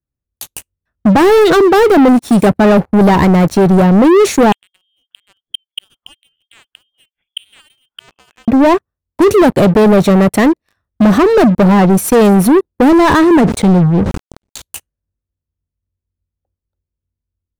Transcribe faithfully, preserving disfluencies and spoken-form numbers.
Bayan an ba da mulki ga farar hula a Najeriya, mun yi shugabanni Goodluck Ebele Jonathan, Muhammad Buhari sai yanzu Bola Ahmed Tinubu.